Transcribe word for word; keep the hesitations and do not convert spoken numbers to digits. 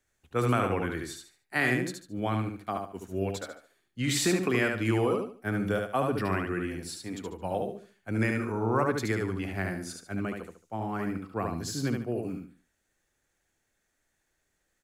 Doesn't matter what it is. And one cup of water. You simply add the oil and the other dry ingredients into a bowl and then rub it together with your hands and make a fine crumb. This is an important